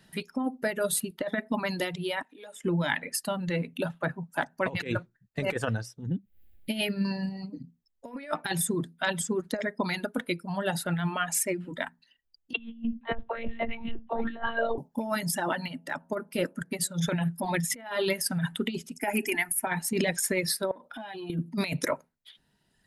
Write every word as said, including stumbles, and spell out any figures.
específico, pero sí te recomendaría los lugares donde los puedes buscar. Por Ok, ejemplo, ¿en qué zonas? Ujú. em, obvio al sur, al sur te recomiendo porque es como la zona más segura. Y te puedes ir en el Poblado o en Sabaneta. ¿Por qué? Porque son zonas comerciales, zonas turísticas y tienen fácil acceso al metro.